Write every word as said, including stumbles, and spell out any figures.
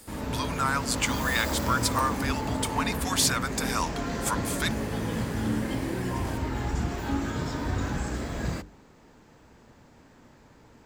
Blue Nile's jewelry experts are available twenty-four seven to help. From fit.